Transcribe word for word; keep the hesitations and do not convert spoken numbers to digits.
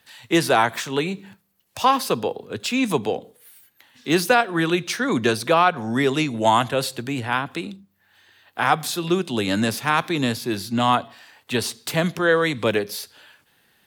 is actually possible, achievable. Is that really true? Does God really want us to be happy? Absolutely. And this happiness is not just temporary, but it's